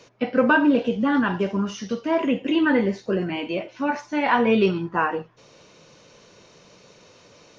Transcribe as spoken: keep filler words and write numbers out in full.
È probabile che Dan abbia conosciuto Terry prima delle scuole medie, forse alle elementari.